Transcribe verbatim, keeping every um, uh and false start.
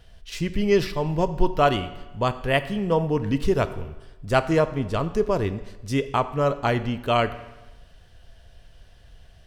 শিপিংয়ের সম্ভাব্য তারিখ বা ট্র্যাকিং নম্বর লিখে রাখুন, যাতে আপনি জানতে পারেন যে আপনার আইডি কার্ড